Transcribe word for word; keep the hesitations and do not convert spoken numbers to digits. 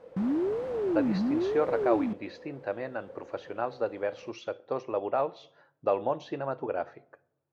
La distinció recau indistintament en professionals de diversos sectors laborals del món cinematogràfic.